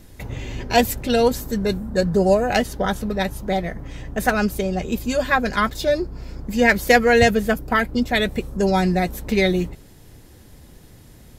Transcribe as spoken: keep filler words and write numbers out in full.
as close to the, the door as possible, that's better. That's all I'm saying. Like, if you have an option, if you have several levels of parking, try to pick the one that's clearly